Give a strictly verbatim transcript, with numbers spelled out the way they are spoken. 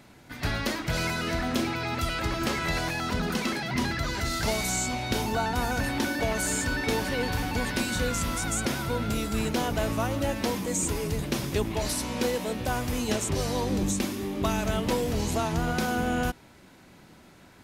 Posso pular, posso correr, porque Jesus está comigo e nada vai me acontecer. Eu posso levantar minhas mãos para louvar.